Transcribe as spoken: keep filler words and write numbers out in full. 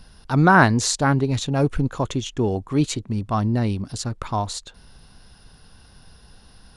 A man standing at an open cottage door greeted me by name as I passed.